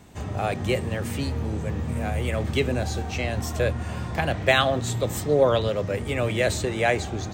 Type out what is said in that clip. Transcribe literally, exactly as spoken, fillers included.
uh, getting their feet moving, uh, you know, giving us a chance to kind of balance the floor a little bit. You know, yesterday the ice was